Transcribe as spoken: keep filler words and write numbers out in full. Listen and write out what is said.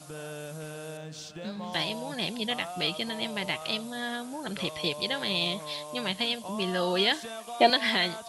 Tại em muốn làm gì đó đặc biệt cho nên em bày đặt em muốn làm thiệp thiệp vậy đó mà. Nhưng mà thấy em cũng bị lười á, cho nên là